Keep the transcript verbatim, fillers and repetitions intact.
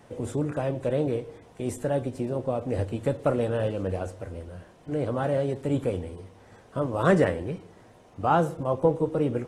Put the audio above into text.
उसूल कायम करेंगे कि इस तरह की चीज़ों को आपने हकीकत पर लेना है या मजाज पर लेना है। नहीं, हमारे यहाँ ये तरीका ही नहीं है। हम वहाँ जाएंगे, बाज़ मौक़ों के ऊपर ये बिल्कुल